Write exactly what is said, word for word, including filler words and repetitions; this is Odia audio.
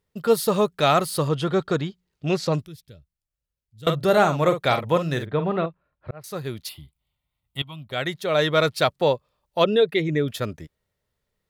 ଙ୍କ ସହ କାର୍ ସହଯୋଗ କରି ମୁଁ ସନ୍ତୁଷ୍ଟ, ଯଦ୍ୱାରା ଆମର କାର୍ବନ ନିର୍ଗମନ ହ୍ରାସ ହେଉଛି ଏବଂ ଗାଡ଼ି ଚଳାଇବାର ଚାପ ଅନ୍ୟ କେହି ନେଉଛନ୍ତି।